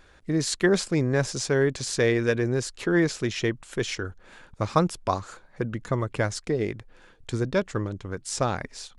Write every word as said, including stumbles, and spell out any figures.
It is scarcely necessary to say that in this curiously shaped fissure the Hansbach had become a cascade, to the detriment of its size.